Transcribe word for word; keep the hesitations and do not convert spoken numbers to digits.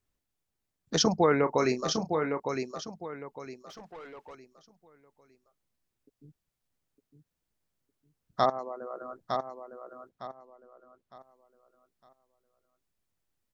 Es un pueblo Colima, es un pueblo Colima, es un pueblo Colima, es un pueblo Colima, es un pueblo Colima. Ah, vale, vale, vale. Ah, vale, vale, vale. Ah, vale, vale, vale. Ah, vale, vale, vale. Ah, vale, vale, vale.